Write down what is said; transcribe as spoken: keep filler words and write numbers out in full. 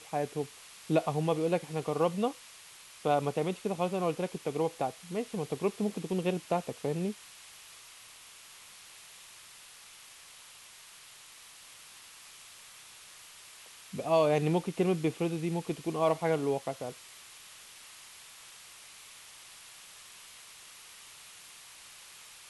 في حياتهم. لا هما بيقول لك احنا جربنا، فما تعملش كده خلاص، انا قلت لك التجربه بتاعتي ماشي، ما تجربتي ممكن تكون غير بتاعتك، فاهمني؟ ب- اه يعني ممكن كلمه بيفرضوا دي ممكن تكون اقرب حاجه للواقع فعلا.